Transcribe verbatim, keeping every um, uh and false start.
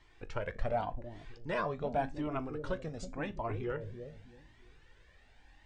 I try to cut out. Now we go back through and I'm going to click in this gray bar here.